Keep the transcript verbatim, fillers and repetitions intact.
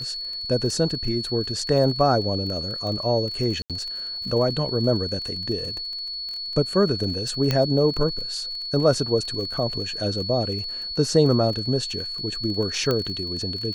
that the centipedes were to stand by one another on all occasions, though I don't remember that they did. But further than this we had no purpose, unless it was to accomplish as a body the same amount of mischief which we were sure to do as individuals.